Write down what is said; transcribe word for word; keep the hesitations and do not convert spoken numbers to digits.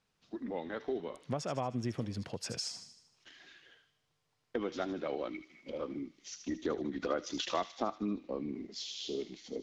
Guten Morgen, Herr Kober. Was erwarten Sie von diesem Prozess? Er wird lange dauern. Es geht ja um die dreizehn Straftaten. Es